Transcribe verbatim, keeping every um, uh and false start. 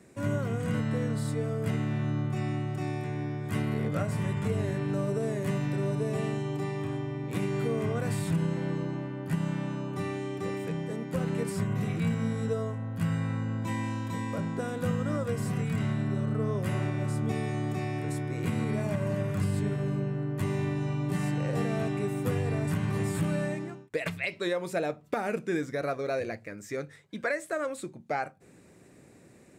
Atención, te vas metiendo dentro de mi corazón, perfecta en cualquier sentido, pantalón o vestido, robas mi respiración. Quisiera que fueras mi sueño. Perfecto, llegamos a la parte desgarradora de la canción y para esta vamos a ocupar